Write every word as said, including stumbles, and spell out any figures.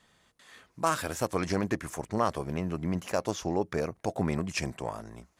Bach era stato leggermente più fortunato, venendo dimenticato solo per poco meno di cento anni.